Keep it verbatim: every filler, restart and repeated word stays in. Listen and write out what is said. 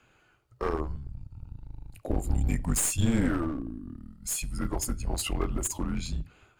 euh, convenu, négocié, euh, si vous êtes dans cette dimension-là de l'astrologie,